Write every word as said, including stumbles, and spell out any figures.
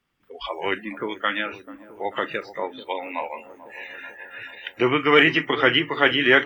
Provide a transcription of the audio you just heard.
У Холодникова, конечно. О, как я стал взволнован. Да вы говорите, походи, походи, лекция.